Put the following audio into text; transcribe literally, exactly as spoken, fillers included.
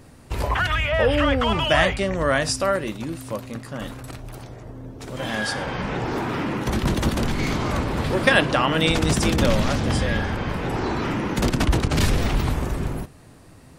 Oh, back in where I started, you fucking cunt. What an asshole. We're kind of dominating this team though, I have to say.